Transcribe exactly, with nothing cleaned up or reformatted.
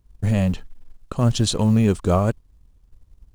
hand, conscious only of God?